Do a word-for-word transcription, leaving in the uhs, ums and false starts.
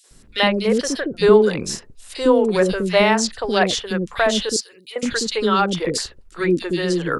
Magnificent buildings, filled with a vast collection of precious and interesting objects, greet the visitor.